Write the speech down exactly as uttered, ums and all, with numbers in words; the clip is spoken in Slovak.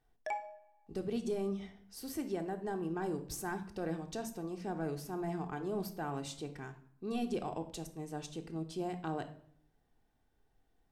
Dobrý deň. Susedia nad nami majú psa, ktorého často nechávajú samého a neustále šteká. Nejde o občasné zašteknutie, ale...